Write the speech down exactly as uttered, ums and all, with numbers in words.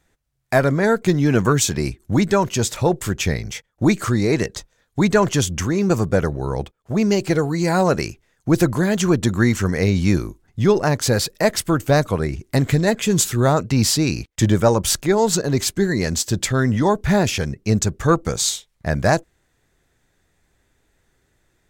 At American University, we don't just hope for change, we create it. We don't just dream of a better world, we make it a reality. With a graduate degree from A U, you'll access expert faculty and connections throughout D C to develop skills and experience to turn your passion into purpose. And that